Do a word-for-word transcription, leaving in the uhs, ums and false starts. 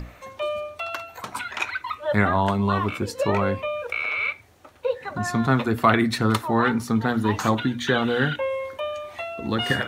They're all in love with this toy. And sometimes they fight each other for it, and sometimes they help each other. But look at